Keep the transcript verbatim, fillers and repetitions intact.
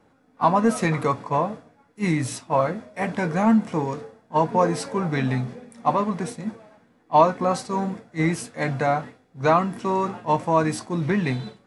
আমাদের শ্রেণীকক্ষ ইজ হয় at the ground floor of our school building. আবার বলতেছি, our classroom is at the ground floor of our school building.